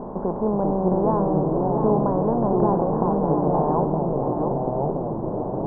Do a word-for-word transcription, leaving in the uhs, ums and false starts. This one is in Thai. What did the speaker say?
สือพิมพ์วันนี้หรือยังดูไหมเรื่องนั้นกลายเป็นข่าวใหญ่ไปแล้ว